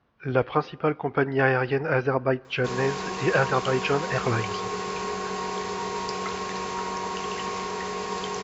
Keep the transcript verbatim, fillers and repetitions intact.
La principale compagnie aérienne azerbaïdjanaise est Azerbaijan Airlines.